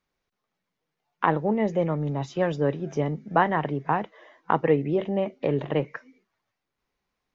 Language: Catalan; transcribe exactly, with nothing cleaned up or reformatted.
Algunes denominacions d'origen van arribar a prohibir-ne el rec.